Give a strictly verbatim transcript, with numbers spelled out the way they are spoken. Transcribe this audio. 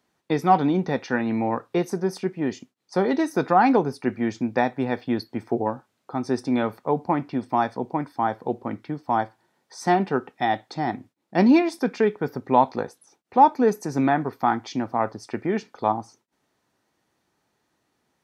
is not an integer anymore, it's a distribution. So it is the triangle distribution that we have used before, consisting of zero point two five, zero point five, zero point two five, centered at ten. And here's the trick with the plot lists. Plot lists is a member function of our distribution class.